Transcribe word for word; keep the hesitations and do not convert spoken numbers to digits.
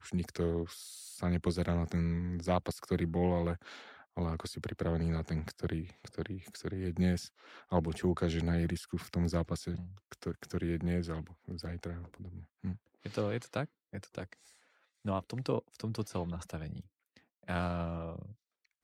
už nikto sa nepozerá na ten zápas, ktorý bol, ale, ale ako si pripravený na ten, ktorý, ktorý, ktorý je dnes, alebo čo ukáže na ihrisku v tom zápase, ktorý, ktorý je dnes, alebo zajtra a podobne. Hm. Je to, je to tak? Je to tak. No a v tomto, v tomto celom nastavení uh,